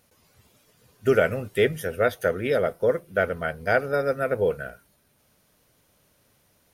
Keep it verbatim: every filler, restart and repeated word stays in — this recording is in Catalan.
Durant un temps es va establir a la cort d'Ermengarda de Narbona.